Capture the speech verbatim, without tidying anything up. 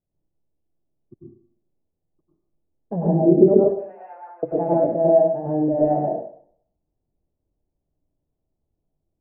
Um, you can also play around with the character and uh,